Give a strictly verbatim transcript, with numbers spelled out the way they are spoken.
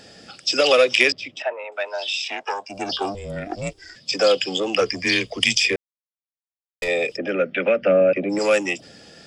지당가라 계획 차네 바이나 시다 디딜 거니 지다 좀 다 디딜 구디치 에 디딜라 베바다 디링요마니